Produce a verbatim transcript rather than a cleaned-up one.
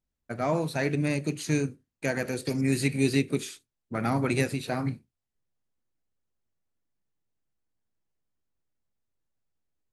लगाओ साइड में कुछ, क्या कहते हैं उसको, म्यूजिक व्यूजिक कुछ बनाओ बढ़िया सी शाम।